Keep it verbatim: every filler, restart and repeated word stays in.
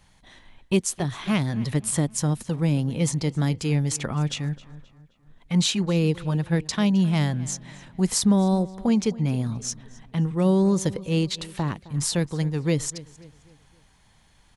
It's the hand that sets off the ring, isn't it, my dear Mister Archer? And she waved one of her tiny hands with small pointed nails and rolls of aged fat encircling the wrist.